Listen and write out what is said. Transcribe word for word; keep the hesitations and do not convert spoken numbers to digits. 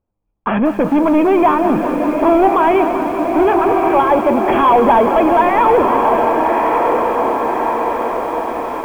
อ่านหนังสือพิมพ์วันนี้ได้ยังรู้ไหมเรื่องมันกลายเป็นข่าวใหญ่ไปแล้ว